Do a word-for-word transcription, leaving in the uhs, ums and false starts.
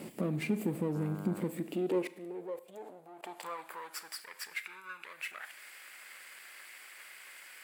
Beim Schiffe versenken verfügt jeder Spieler über vier U-Boote, drei Kreuzer, zwei Zerstörer und einen Schlag.